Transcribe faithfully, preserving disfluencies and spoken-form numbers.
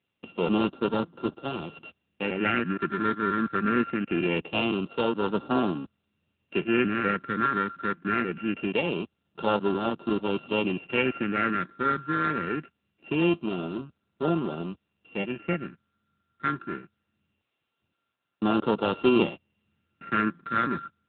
Promote productive tasks that allow you to deliver information to your clients over the phone. To hear more of Promoter's technology today, call the Activate demonstration line at four zero eight, two eight nine, one one seven seven. Thank you. Michael Garcia. Frank Thomas.